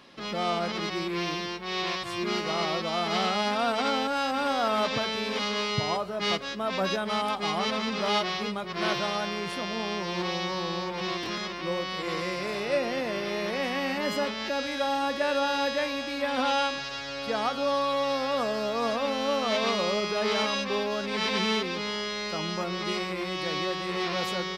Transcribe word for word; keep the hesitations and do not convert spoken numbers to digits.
सादगी श्री राधापति पाद पद्म भजना आनंदाग्निमग्नगानिषु लोके सकविराज राज इति यः ख्यातोदयाम्बोनिधिः तं वन्दे जयदेव सत्